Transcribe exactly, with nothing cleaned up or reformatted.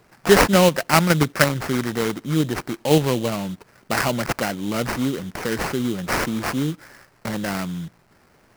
Just know that I'm going to be praying for you today, that you would just be overwhelmed by how much God loves you and cares for you and sees you. And um,